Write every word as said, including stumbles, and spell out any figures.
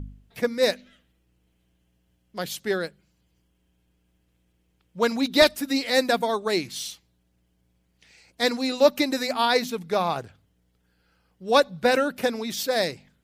commit my spirit. When we get to the end of our race and we look into the eyes of God, what better can we say